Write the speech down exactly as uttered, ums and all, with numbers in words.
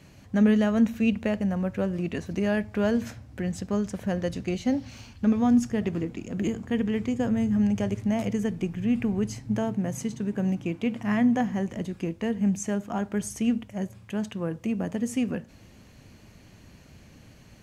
Number eleven, feedback, and number twelve, leaders. So there are twelve principles of health education. Number one is credibility. अभी credibility का में हमने क्या लिखना है? It is a degree to which the message to be communicated and the health educator himself are perceived as trustworthy by the receiver.